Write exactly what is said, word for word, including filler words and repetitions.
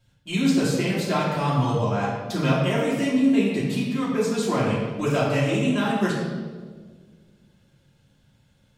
Use the Stamps dot com mobile app to mail everything you need to keep your business running with up to eighty-nine percent.